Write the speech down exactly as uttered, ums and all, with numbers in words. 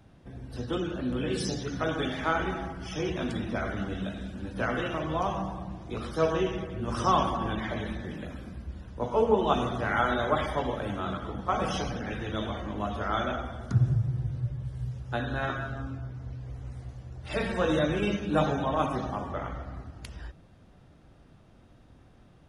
تدل أنه ليس في قلب الحالف شيئا من تعظيم الله، أن تعظيم الله يقتضي نخاف من الحلف بالله. وقول الله تعالى واحفظوا أيمانكم، قال الشيخ ابن عثيمين رحمه الله تعالى أن حفظ اليمين له مراتب أربعة.